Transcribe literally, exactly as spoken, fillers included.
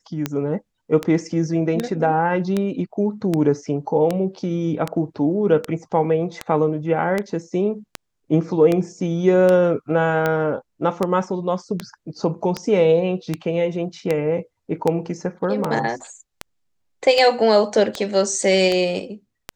pesquiso, né? Eu pesquiso identidade uhum. e cultura, assim, como que a cultura, principalmente falando de arte, assim, influencia na, na formação do nosso sub, subconsciente, de quem a gente é e como que isso é formado. Tem algum autor que você